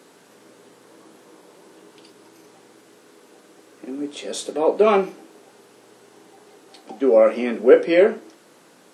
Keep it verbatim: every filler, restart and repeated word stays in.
And we're just about done. Do our hand whip here.